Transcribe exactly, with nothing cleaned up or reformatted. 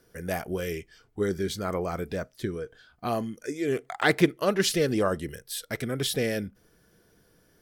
in that way where there's not a lot of depth to it. Um, you know, I can understand the arguments. I can understand